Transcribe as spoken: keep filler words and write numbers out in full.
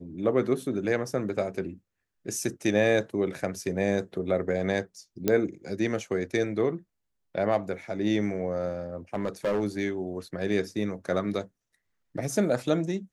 الابيض والاسود اللي هي مثلا بتاعت ال- الستينات والخمسينات والاربعينات، اللي هي القديمه شويتين دول، ايام عبد الحليم ومحمد فوزي واسماعيل ياسين والكلام ده. بحس ان الافلام دي